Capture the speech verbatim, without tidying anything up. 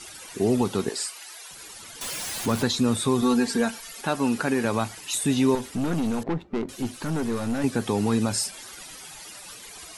大事です。私の想像ですが、多分彼らは羊を野に残していったのではないかと思います。